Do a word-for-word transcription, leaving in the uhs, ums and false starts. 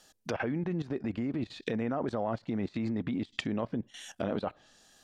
the houndings that they gave us, and then that was the last game of the season. They beat us two nothing, and it was a